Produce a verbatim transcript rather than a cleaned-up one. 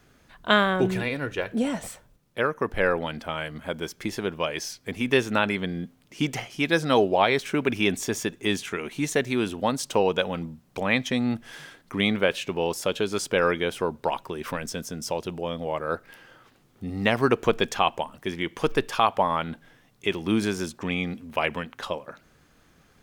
Um, oh, can I interject? Yes. Eric Ripera one time had this piece of advice, and he does not even, he he doesn't know why it's true, but he insists it is true. He said he was once told that when blanching green vegetables, such as asparagus or broccoli, for instance, in salted boiling water, never to put the top on. Because if you put the top on, it loses its green, vibrant color.